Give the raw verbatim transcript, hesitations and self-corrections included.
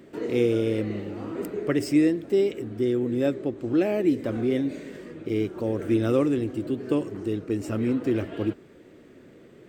eh, presidente de Unidad Popular y también eh, coordinador del Instituto del Pensamiento y las Políticas.